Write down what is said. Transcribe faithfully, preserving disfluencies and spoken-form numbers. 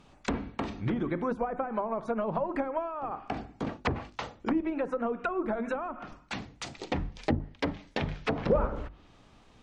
呢度嘅 Boost WiFi 網絡信號好強喎，呢邊嘅信號都強咗。哇！